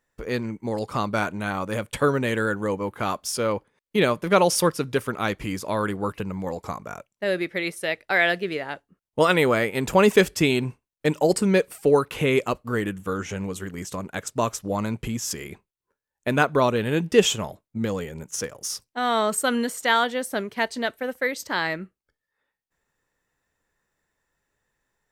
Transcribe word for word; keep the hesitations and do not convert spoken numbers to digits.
in Mortal Kombat now. They have Terminator and RoboCop. So, you know, they've got all sorts of different I Ps already worked into Mortal Kombat. That would be pretty sick. All right, I'll give you that. Well, anyway, in twenty fifteen, an Ultimate four K upgraded version was released on Xbox One and P C. And that brought in an additional million in sales. Oh, some nostalgia, some catching up for the first time.